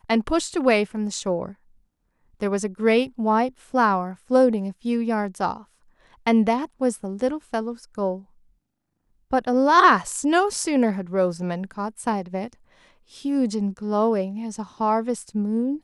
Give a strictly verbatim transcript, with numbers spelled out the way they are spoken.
and pushed away from the shore. There was a great white flower floating a few yards off, and that was the little fellow's goal. But alas! No sooner had Rosamond caught sight of it, huge and glowing as a harvest moon,